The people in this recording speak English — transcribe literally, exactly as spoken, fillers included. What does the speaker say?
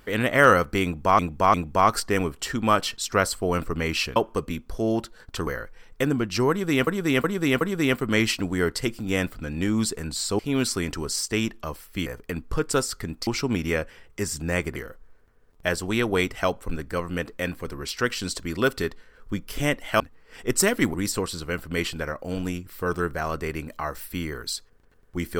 In an era of being boxed in with too much stressful information, help but be pulled to where. And the majority of the, of the, of the, of the, of the information we are taking in from the news and so continuously into a state of fear and puts us social media is negative. As we await help from the government and for the restrictions to be lifted, we can't help. It's everywhere. Resources of information that are only further validating our fears. We feel